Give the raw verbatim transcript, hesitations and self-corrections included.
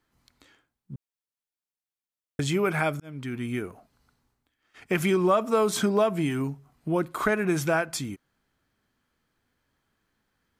as you would have them do to you. If you love those who love you, what credit is that to you?